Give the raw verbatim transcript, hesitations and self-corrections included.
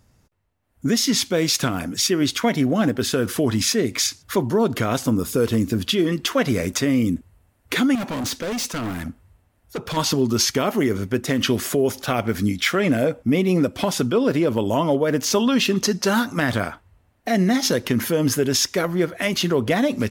This is Space Time, Series twenty-one, Episode forty-six, for broadcast on the thirteenth of June twenty eighteen. Coming up on Space Time, the possible discovery of a potential fourth type of neutrino, meaning the possibility of a long-awaited solution to dark matter. And NASA confirms the discovery of ancient organic